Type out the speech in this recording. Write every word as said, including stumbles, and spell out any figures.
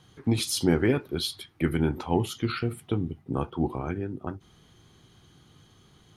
nichts mehr wert ist, gewinnen Tauschgeschäfte mit Naturalien an.